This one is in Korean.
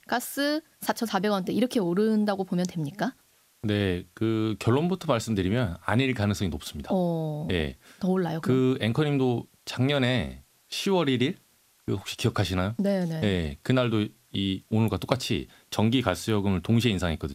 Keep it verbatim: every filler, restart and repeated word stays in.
가스 사천사백 원대 이렇게 오른다고 보면 됩니까? 네, 그 결론부터 말씀드리면 아닐 가능성이 높습니다. 어, 네, 더 올라요? 그럼? 그 앵커님도 작년에 시월 일일 그 혹시 기억하시나요? 네, 네. 네, 그날도 이 오늘과 똑같이 전기 가스요금을 동시에 인상했거든요.